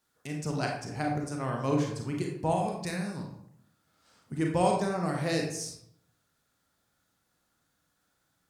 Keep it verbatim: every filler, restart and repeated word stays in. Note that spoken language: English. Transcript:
intellect. It happens in our emotions. And we get bogged down. We get bogged down in our heads.